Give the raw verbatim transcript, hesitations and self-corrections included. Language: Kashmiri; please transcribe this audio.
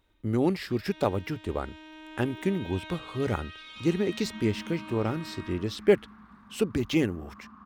میون شُر چُھ توجہ دوان، امہ کنۍ گوس بہٕ حٲران ییٚلہ مےٚ أکس پیشکش دوران سٹیجس پیٹھ سُہ بے چین وُچھ۔